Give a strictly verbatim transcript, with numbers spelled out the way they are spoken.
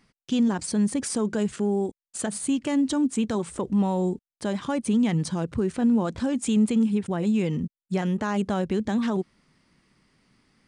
建立信息數據庫，實施跟蹤指導服務，在開展人才培訓和推薦政協委員、人大代表等後